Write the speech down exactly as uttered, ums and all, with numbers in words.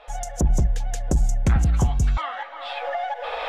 That's called courage.